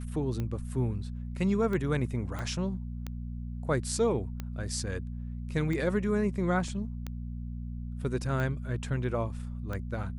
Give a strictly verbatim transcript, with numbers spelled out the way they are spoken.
fools and buffoons. Can you ever do anything rational?" "Quite so," I said. "Can we ever do anything rational?" For the time, I turned it off like that.